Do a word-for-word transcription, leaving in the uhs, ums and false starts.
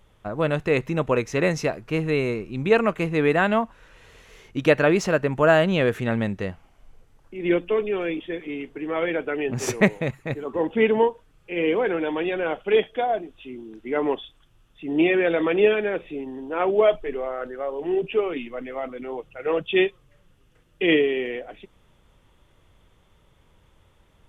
bueno, este destino por excelencia, que es de invierno, que es de verano y que atraviesa la temporada de nieve finalmente. Y de otoño y, y primavera también, te lo, te lo confirmo. Eh, bueno, una mañana fresca, sin, digamos, sin nieve a la mañana, sin agua, pero ha nevado mucho y va a nevar de nuevo esta noche. Eh, así